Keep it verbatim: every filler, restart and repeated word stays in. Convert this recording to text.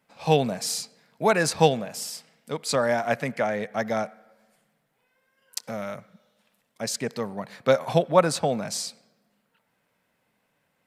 Wholeness. What is wholeness? Oops, sorry, I, I think I, I got, uh, I skipped over one. But whole, what is wholeness?